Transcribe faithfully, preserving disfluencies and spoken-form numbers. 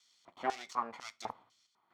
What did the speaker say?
purely contractor.